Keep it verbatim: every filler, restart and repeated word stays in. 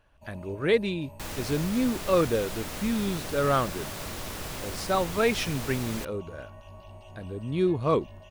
and already there's a new odor diffused around it, a salvation-bringing odor, and a new hope.